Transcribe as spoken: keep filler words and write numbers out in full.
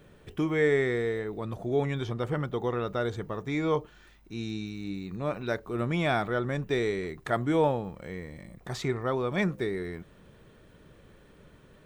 Estuve, cuando jugó Unión de Santa Fe, me tocó relatar ese partido y no, la economía realmente cambió eh, casi raudamente.